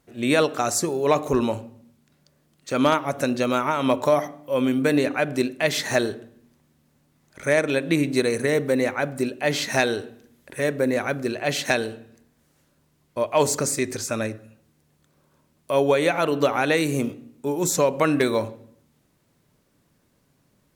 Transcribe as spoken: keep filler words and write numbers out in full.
liyalqaa si uu la kulmo jamaacatan jamaaca ama koox oo min bani cabdil ashhal reer la dhihi jiray reer bani cabdil ashhal reer bani cabdil ashhal oo aws ka sii tirsanayd oo wayacrudu calayhim uu u soo bandhigo